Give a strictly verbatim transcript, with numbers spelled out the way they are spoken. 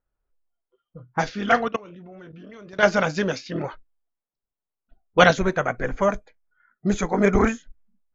afilango to libumu ebimi on dirait ça na zemi ya six mois wana azobeta bapelle forte miso komi rouge